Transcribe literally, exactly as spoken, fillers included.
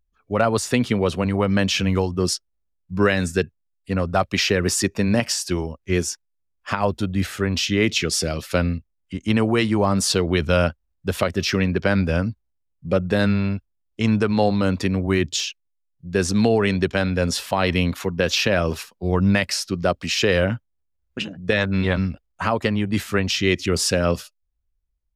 what I was thinking was when you were mentioning all those brands that, you know, DapiShare is sitting next to, is how to differentiate yourself. And in a way you answer with uh, the fact that you're independent, but then in the moment in which there's more independence fighting for that shelf or next to DapiShare, then yeah. how can you differentiate yourself